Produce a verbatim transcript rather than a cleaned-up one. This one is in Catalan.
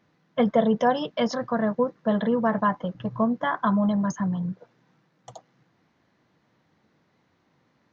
El territori és recorregut pel riu Barbate, que compta amb un embassament.